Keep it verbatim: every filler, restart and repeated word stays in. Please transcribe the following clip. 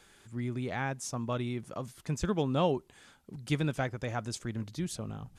really add somebody of, of considerable note, given the fact that they have this freedom to do so now.